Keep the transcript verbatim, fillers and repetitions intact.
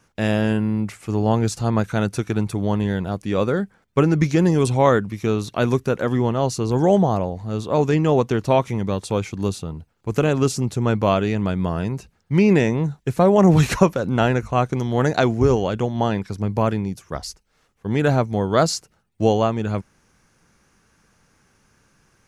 And for the longest time, I kind of took it into one ear and out the other. But in the beginning, it was hard because I looked at everyone else as a role model, as, oh, they know what they're talking about, so I should listen. But then I listened to my body and my mind, meaning if I want to wake up at nine o'clock in the morning, I will. I don't mind because my body needs rest. For me to have more rest will allow me to have